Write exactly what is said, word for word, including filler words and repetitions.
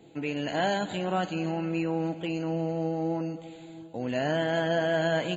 بالآخرة هم يوقنون أولئك